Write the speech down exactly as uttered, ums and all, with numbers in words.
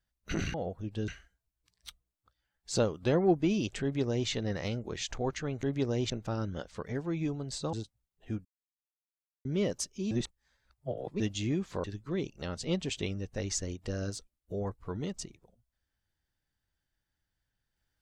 who does. So there will be tribulation and anguish, torturing, tribulation, confinement for every human soul who admits either or the Jew for the Greek. Now it's interesting that they say does or permits evil.